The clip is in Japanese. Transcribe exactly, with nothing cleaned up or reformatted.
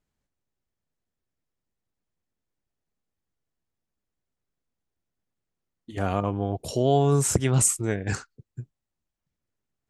いやーもう幸運すぎますね。